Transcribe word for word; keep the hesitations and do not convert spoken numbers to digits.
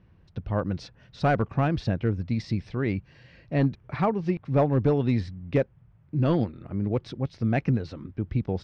Department's Cyber Crime Center of the D C three. And how do the vulnerabilities get known? I mean, what's what's the mechanism? Do people